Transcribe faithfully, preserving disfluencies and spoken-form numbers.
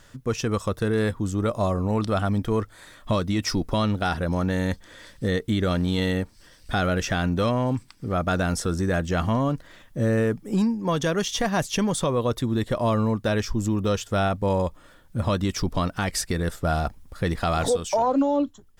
باشه به خاطر حضور آرنولد و همینطور هادی چوپان قهرمان ایرانی پرورش اندام و بدنسازی در جهان. این ماجراش چه هست؟ چه مسابقاتی بوده که آرنولد درش حضور داشت و با هادی چوپان عکس گرفت و خیلی خبرساز شد؟ خب آرنولد